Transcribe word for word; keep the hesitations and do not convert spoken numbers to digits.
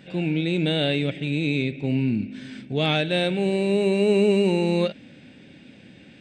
لما يحييكم واعلموا